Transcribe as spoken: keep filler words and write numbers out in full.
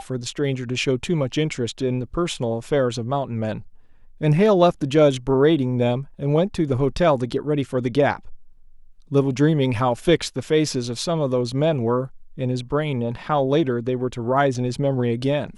for the stranger to show too much interest in the personal affairs of mountain men, and Hale left the judge berating them and went to the hotel to get ready for the Gap, little dreaming how fixed the faces of some of those men were in his brain and how later they were to rise in his memory again.